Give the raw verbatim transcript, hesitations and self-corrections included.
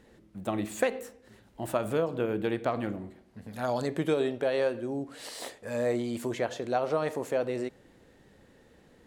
dans les faits en faveur de, de l'épargne longue. Alors on est plutôt dans une période où euh, il faut chercher de l'argent, il faut faire des